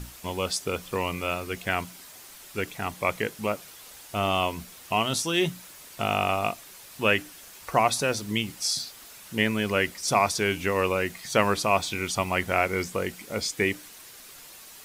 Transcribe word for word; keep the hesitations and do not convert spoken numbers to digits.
on the list to throw in the the camp the camp bucket. But um, honestly, uh, like processed meats, mainly like sausage or like summer sausage or something like that, is like a staple.